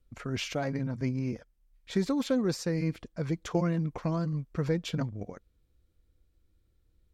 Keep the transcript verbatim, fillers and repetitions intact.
for Australian of the Year. She's also received a Victorian Crime Prevention Award.